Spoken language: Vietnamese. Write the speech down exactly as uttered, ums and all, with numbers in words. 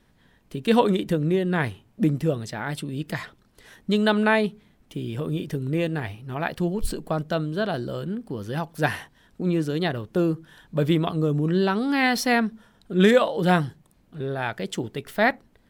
Thì cái hội nghị thường niên này bình thường chả ai chú ý cả. Nhưng năm nay thì hội nghị thường niên này nó lại thu hút sự quan tâm rất là lớn của giới học giả cũng như giới nhà đầu tư. Bởi vì mọi người muốn lắng nghe xem liệu rằng là cái chủ tịch Fed